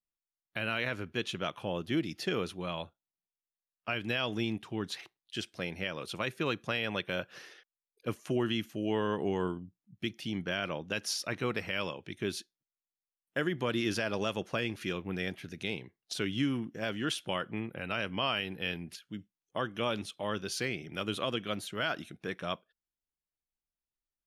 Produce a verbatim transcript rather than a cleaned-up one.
and I have a bitch about Call of Duty too as well, I've now leaned towards just playing Halo. So if I feel like playing like a a four v four or big team battle, that's I go to Halo because everybody is at a level playing field when they enter the game. So you have your Spartan and I have mine, and we our guns are the same. Now there's other guns throughout you can pick up.